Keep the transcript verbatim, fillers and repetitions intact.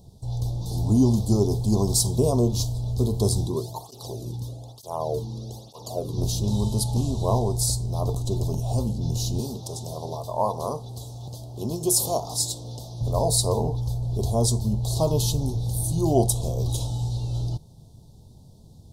really good at dealing some damage, but it doesn't do it quickly. Now, what kind of machine would this be? Well, it's not a particularly heavy machine. It doesn't have a lot of armor, and it gets fast. And also, it has a replenishing fuel tank.